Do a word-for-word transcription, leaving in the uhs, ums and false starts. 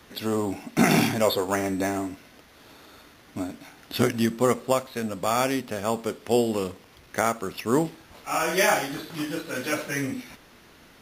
through. It also ran down. But so do you put a flux in the body to help it pull the copper through? Uh, yeah, you just you're just adjusting